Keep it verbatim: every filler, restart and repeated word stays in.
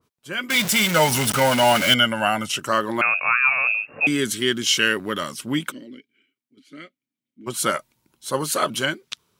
Jim B T knows what's going on in and around the Chicago. He is here to share it with us. We call it. What's up? What's up? So what's up, Jen?